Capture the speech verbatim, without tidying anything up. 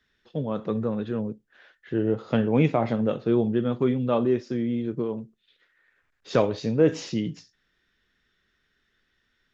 痛啊等等的这种是很容易发生的，所以我们这边会用到类似于这种小型的起